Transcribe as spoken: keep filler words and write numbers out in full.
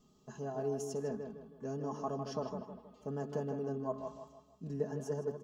يحيى عليه السلام لأنه حرم شرعا، فما كان من المرأة إلا أن ذهبت